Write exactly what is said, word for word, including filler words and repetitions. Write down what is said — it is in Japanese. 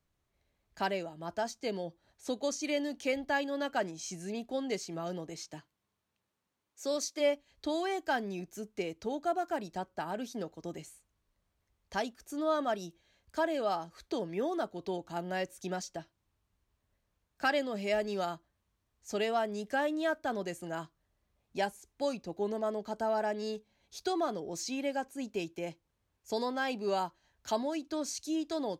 彼はまたしても底知れぬ検体の中に沈み込んでしまうのでした。そうして東映館に移ってとおかばかり経ったある日のことです。退屈のあまり、彼はふと妙なことを考えつきました。彼の部屋には、それはにかいにあったのですが、安っぽい床の間の傍らに一間の押し入れがついていて、その内部は鴨居と敷糸の